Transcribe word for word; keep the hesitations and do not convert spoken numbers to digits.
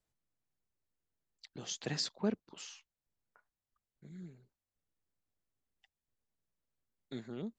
Los tres cuerpos. Mm. Uh-huh.